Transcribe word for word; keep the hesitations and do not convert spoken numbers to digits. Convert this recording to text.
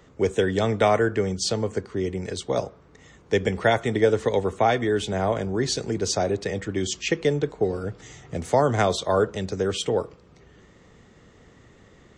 with their young daughter doing some of the creating as well. They've been crafting together for over five years now and recently decided to introduce chicken decor and farmhouse art into their store.